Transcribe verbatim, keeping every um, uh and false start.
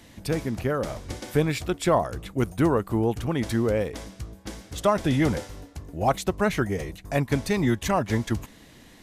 taken care of. Finish the charge with DuraCool twenty-two A. Start the unit, watch the pressure gauge, and continue charging to